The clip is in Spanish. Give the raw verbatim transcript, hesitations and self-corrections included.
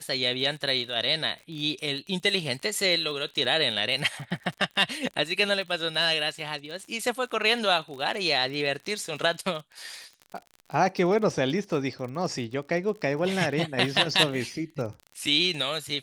y habían traído arena y el inteligente se logró tirar en la arena. Así que no le pasó nada, gracias a Dios, y se fue corriendo a jugar y a divertirse un rato. Ah, ah, qué bueno, o sea, listo, dijo, no, si yo caigo, caigo en la arena, y eso es suavecito. Sí, no, sí,